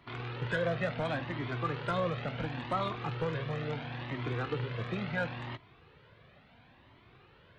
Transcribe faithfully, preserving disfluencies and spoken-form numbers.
Muchas gracias a toda la gente que se ha conectado, los que han participado, a todos les hemos ido entregando sus noticias.